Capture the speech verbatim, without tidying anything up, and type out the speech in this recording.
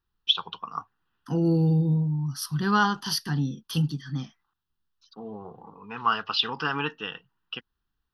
したことかな。おー、それは確かに天気だね。そうね。まあやっぱ仕事辞めるって結